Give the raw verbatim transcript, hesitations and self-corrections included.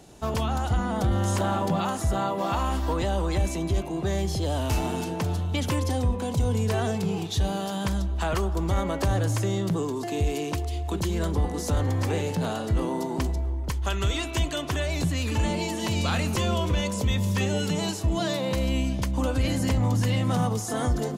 Sawa sawa oya oya singiye kubeshya ijwi ryawe ubwaryo riranyica hari ubwo mpamagara simvuge kugira ngo gusa numve hello. I know you think I'm crazy, crazy. But it still makes me feel this way. Urabizi mu buzima busanzwe